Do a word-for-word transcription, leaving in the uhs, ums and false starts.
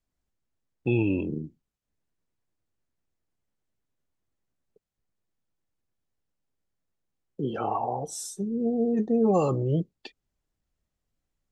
うん。野生では見て